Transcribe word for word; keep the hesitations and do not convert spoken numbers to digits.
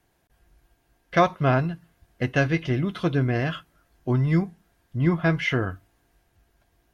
Cartman est avec les loutres de mer au New New Hampshire.